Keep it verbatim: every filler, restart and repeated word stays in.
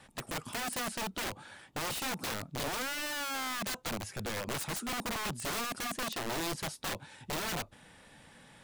で、これ感染するとにしゅうかん入院だったんですけど、さすがにこれを全員感染者を入院さすと、いろいろ